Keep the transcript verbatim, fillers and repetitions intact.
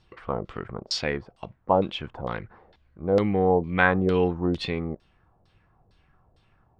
flow improvement. Saved a bunch of time. No more manual routing